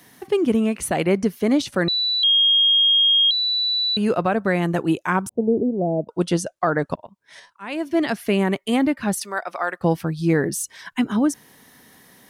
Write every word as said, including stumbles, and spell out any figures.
I've been getting excited to finish for you about a brand that we absolutely love, which is Article. I have been a fan and a customer of Article for years. I'm always